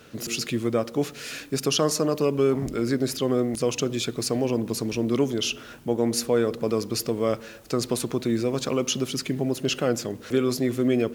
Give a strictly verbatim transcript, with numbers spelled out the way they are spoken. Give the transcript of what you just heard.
z wszystkich wydatków. Jest to szansa na to, aby z jednej strony zaoszczędzić jako samorząd, bo samorządy również mogą swoje odpady azbestowe w ten sposób utylizować, ale przede wszystkim pomóc mieszkańcom. Wielu z nich wymienia